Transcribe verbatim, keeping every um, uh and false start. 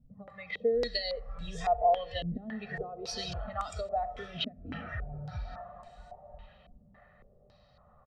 help make sure that you have all of them done, because obviously you cannot go back through and check these.